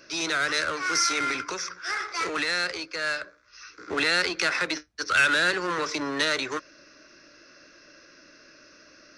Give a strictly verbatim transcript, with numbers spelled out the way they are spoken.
على أنفسهم بالكفر أولئك أولئك حبطت أعمالهم وفي النار هم